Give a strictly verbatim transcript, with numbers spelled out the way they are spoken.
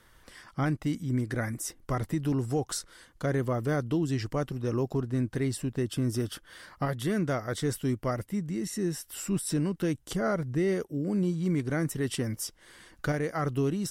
Anti-imigranți, partidul Vox, care va avea douăzeci și patru de locuri din trei sute cincizeci. Agenda acestui partid este susținută chiar de unii imigranți recenți, care ar dori